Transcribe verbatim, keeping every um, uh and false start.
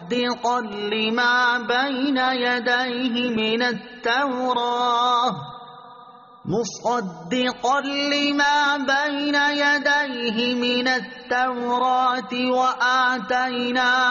مصدقا لما بين يديه من التوراة مصدقا لما بين يديه من التوراة وآتينا